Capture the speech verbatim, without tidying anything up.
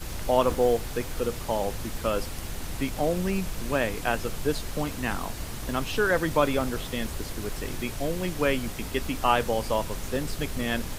audible they could have called, because the only way, as of this point now, and I'm sure everybody understands this to a T, the only way you can get the eyeballs off of Vince McMahon